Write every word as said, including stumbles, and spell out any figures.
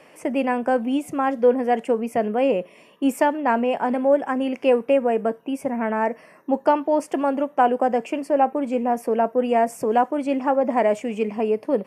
दिनांक वीस मार्च दोन हजार चोवीस अन्वये इसम नामे अनमोल अनिल केवटे वय बत्तीस राहणार मुक्काम पोस्ट मंद्रुप तालुका दक्षिण सोलापूर जिल्हा सोलापूर यास सोलापूर जिल्हा व धाराशिव जिल्हा येथून